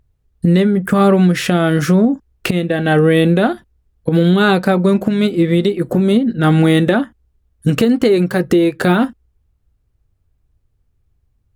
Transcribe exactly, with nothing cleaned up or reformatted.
n'emitwaro mushanju kenda na rwenda omu mwaka gw'enkumi ibiri ikumi na mwenda nk'enteekateeka